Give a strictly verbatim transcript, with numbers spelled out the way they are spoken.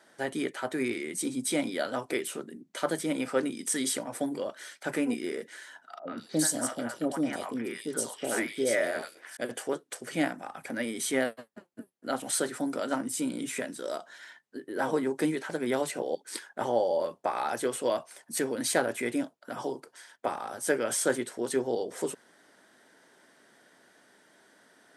菜地他对进行建议啊，然后给出的他的建议和你自己喜欢风格，他给你呃分享很充分的，给你制作出来一些呃图图片吧，可能一些那种设计风格让你进行选择。然后又根据他这个要求，然后把就是说最后下了决定，然后把这个设计图最后附属。